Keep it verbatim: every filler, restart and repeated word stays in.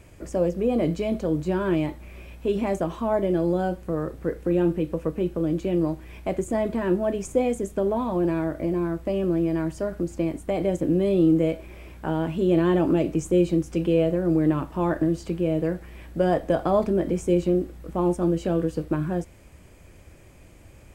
So as being a gentle giant, he has a heart and a love for, for, for young people, for people in general. At the same time, what he says is the law in our, in our family, in our circumstance. That doesn't mean that uh, he and I don't make decisions together and we're not partners together, but the ultimate decision falls on the shoulders of my husband.